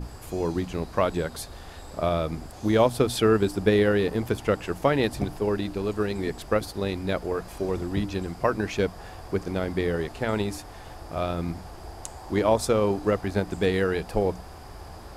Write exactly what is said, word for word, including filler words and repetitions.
for regional projects. Um, we also serve as the Bay Area Infrastructure Financing Authority, delivering the express lane network for the region in partnership with the nine Bay Area counties. Um, we also represent the Bay Area Toll